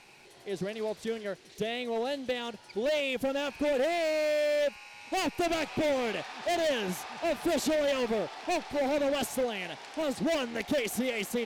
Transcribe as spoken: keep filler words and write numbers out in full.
Is Randy Wolf Junior Dang will inbound. Lee from half court. Heave! Off the backboard. It is officially over. Oklahoma Wesleyan has won the K C A C